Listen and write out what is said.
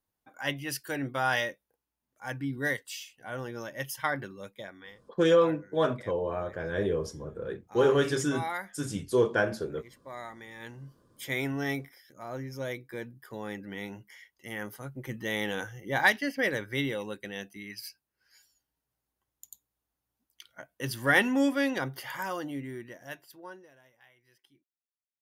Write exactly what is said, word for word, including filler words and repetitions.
I just couldn't buy it. I'd be rich. I don't even like. It's hard to look at, man. 会用罐头啊、橄榄油什么的，我也会就是自己做单纯的。H-bar, man. Chainlink, all these like good coins, man. Damn, fucking Cadena. Yeah, I just made a video looking at these. Is Ren moving? I'm telling you, dude. That's one that I. I